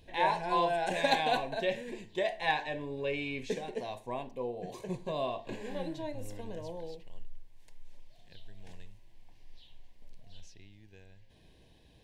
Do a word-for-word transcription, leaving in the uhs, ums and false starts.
Out of town. Get, get out and leave. Shut the front door. I'm not enjoying this film at all. Every morning. And I see you there.